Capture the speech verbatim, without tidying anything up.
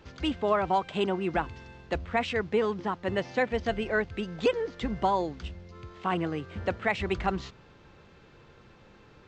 Before a volcano erupts, the pressure builds up and the surface of the Earth begins to bulge. Finally, the pressure becomes